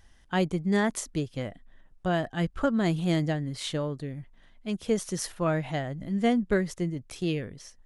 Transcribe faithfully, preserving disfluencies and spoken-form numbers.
I did not speak it, but I put my hand on his shoulder and kissed his forehead and then burst into tears.